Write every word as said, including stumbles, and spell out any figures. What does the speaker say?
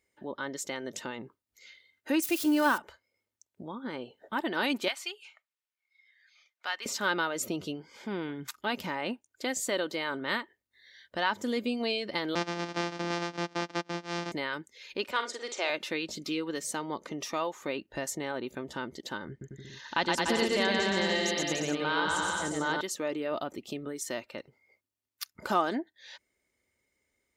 will understand the tone. Who's picking you up? Why? I don't know, Jessie? But this time I was thinking, hmm, okay, just settle down, Matt. But after living with and now, it comes with the territory to deal with a somewhat control freak personality from time to time. I just put it down to nerves and being the last and largest rodeo of the Kimberley circuit. Con,